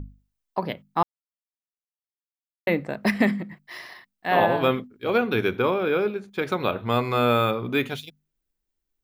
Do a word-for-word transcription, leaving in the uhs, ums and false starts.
Okej, ja. Inte. Ja, men jag vet inte riktigt. Jag, jag är lite tveksam där. Men uh, det är kanske